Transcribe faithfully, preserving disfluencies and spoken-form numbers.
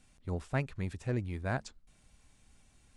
You'll thank me for telling you that.